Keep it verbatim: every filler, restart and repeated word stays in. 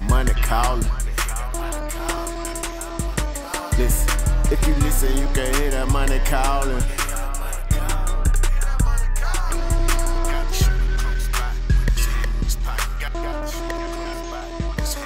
Money calling. Listen, if you listen, you can hear that money calling.